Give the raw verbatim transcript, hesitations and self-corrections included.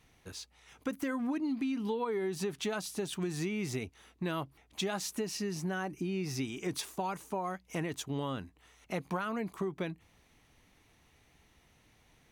But there wouldn't be lawyers if justice was easy. No, justice is not easy. It's fought for and it's won. At Brown and Crouppen,